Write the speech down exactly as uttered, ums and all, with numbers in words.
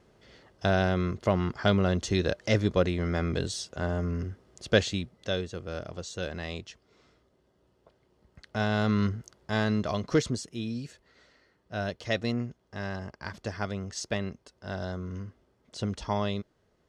um, from Home Alone two that everybody remembers, um, especially those of a of a certain age. Um, and on Christmas Eve, uh, Kevin, uh, after having spent um, some time